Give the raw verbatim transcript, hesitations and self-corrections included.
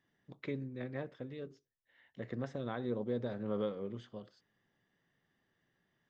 ممكن يعني هتخليه يتصل. لكن مثلا علي ربيع ده انا ما بقولوش خالص.